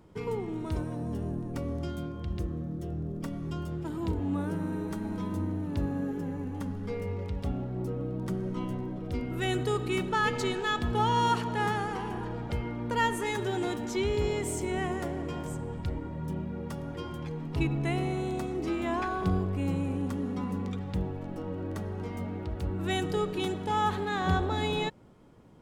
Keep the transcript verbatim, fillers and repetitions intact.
Vento que bate na porta, trazendo notícias que tem de alguém. Vento que entorna a manhã.